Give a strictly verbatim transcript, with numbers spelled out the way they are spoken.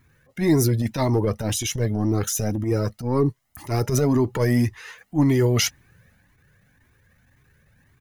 pénzügyi támogatást is megvonnak Szerbiától, tehát az Európai Uniós